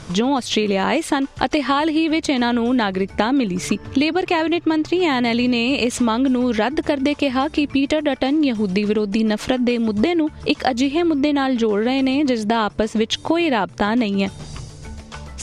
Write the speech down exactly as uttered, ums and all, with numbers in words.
ਜੋ ਆਸਟ੍ਰੇਲੀਆ ਆਏ ਸਨ ਅਤੇ ਹਾਲ ਹੀ ਵਿੱਚ ਇਹਨਾਂ ਨੂੰ ਨਾਗਰਿਕਤਾ ਮਿਲੀ ਸੀ। ਲੇਬਰ ਕੈਬਨਿਟ ਮੰਤਰੀ ਐਨ ਐਲੀ ਨੇ ਇਸ ਮੰਗ ਨੂੰ ਰੱਦ ਕਰਦੇ ਕਿਹਾ ਕਿ ਪੀਟਰ ਡਟਨ ਯਹੂਦੀ ਵਿਰੋਧੀ ਨਫ਼ਰਤ ਦੇ ਮੁੱਦੇ ਨੂੰ ਇੱਕ ਅਜਿਹੇ ਮੁੱਦੇ ਨਾਲ ਜੋੜ ਰਹੇ ਨੇ ਜਿਸ ਦਾ ਆਪਸ ਵਿੱਚ ਕੋਈ ਰਾਬਤਾ ਨਹੀਂ ਹੈ।